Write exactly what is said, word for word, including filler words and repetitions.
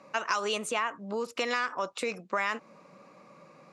audiencia, búsquenla, o Trick Brand.